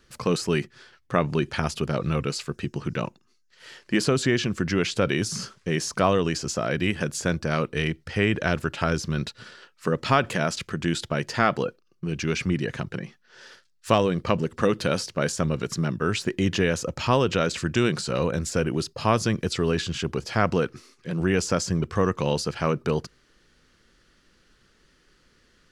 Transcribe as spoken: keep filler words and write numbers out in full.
closely probably passed without notice for people who don't. The Association for Jewish Studies, a scholarly society, had sent out a paid advertisement for a podcast produced by Tablet, the Jewish media company. Following public protest by some of its members, the A J S apologized for doing so and said it was pausing its relationship with Tablet and reassessing the protocols of how it built